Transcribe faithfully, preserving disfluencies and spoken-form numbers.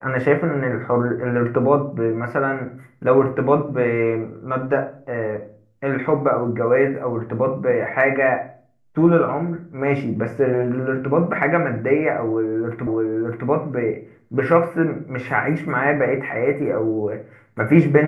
انا شايف ان الحر... الارتباط ب- مثلا لو ارتباط بمبدأ آه، الحب او الجواز او ارتباط بحاجة طول العمر ماشي، بس الارتباط بحاجة مادية او الارتباط, الارتباط ب... بشخص مش هعيش معاه بقية حياتي او مفيش بينا